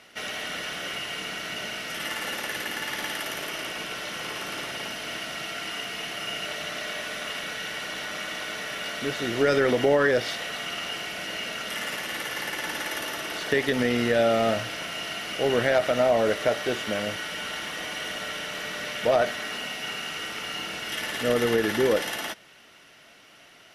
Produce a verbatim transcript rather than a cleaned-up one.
This is rather laborious. It's taken me uh, over half an hour to cut this many, but no other way to do it.